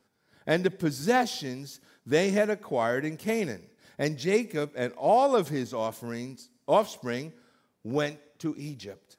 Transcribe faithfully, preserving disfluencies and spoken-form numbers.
and the possessions they had acquired in Canaan. And Jacob and all of his offerings, offspring went to Egypt.